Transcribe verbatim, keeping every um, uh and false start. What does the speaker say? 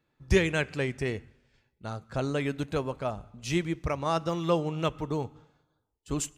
బుద్ధి అయినట్లయితే నా కళ్ళ ఎదుట ఒక జీవి ప్రమాదంలో ఉన్నప్పుడు చూస్తూ